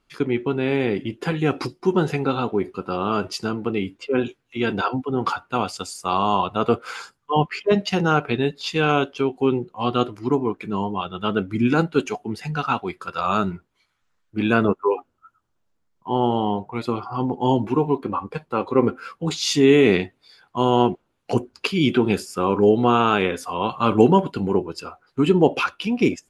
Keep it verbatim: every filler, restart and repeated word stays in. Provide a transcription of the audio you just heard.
지금 이번에 이탈리아 북부만 생각하고 있거든. 지난번에 이탈리아 남부는 갔다 왔었어. 나도 어, 피렌체나 베네치아 쪽은 어, 나도 물어볼 게 너무 많아. 나는 밀란도 조금 생각하고 있거든. 밀라노도. 어, 그래서 한번 어, 물어볼 게 많겠다. 그러면 혹시 어, 어떻게 이동했어? 로마에서. 아, 로마부터 물어보자. 요즘 뭐 바뀐 게 있어?